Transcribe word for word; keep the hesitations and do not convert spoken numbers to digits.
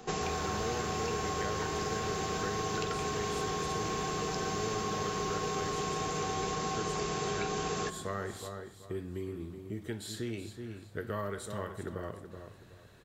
In meaning, you can see that God is talking about